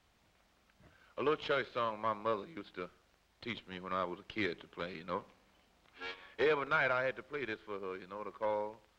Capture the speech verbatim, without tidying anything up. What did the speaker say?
A little church song my mother used to teach me when I was a kid to play, you know. Every night I had to play this for her, you know, to call